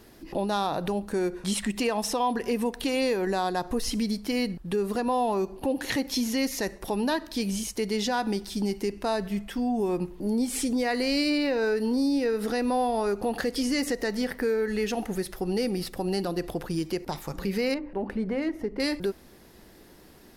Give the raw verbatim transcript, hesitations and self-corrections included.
On a donc euh, discuté ensemble, évoqué euh, la, la possibilité de vraiment euh, concrétiser cette promenade qui existait déjà mais qui n'était pas du tout euh, ni signalée euh, ni euh, vraiment euh, concrétisée, c'est-à-dire que les gens pouvaient se promener mais ils se promenaient dans des propriétés parfois privées. Donc l'idée c'était de